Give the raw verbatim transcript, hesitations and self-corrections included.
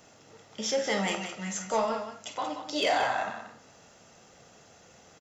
It's just that my, my score keep on make it ah.